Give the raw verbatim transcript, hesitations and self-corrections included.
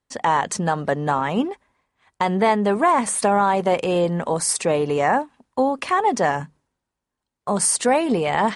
at number nine, and then the rest are either in Australia or Canada. Australia